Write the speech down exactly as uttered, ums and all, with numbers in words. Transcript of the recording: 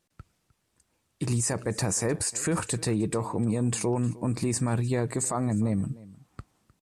Elisabetta selbst fürchtete jedoch um ihren Thron und ließ Maria gefangen nehmen.